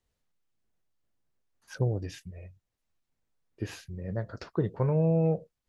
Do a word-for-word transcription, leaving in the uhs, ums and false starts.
そうですね。ですね。なんか特にこの